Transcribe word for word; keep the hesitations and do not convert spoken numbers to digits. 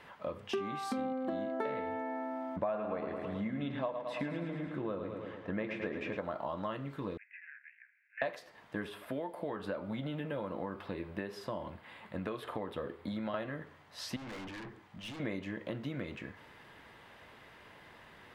of G, C, E, A. By the way, if you need help tuning your ukulele, then make sure that you check out my online ukulele. Next, there's four chords that we need to know in order to play this song, and those chords are E minor, C major, G major, and D major.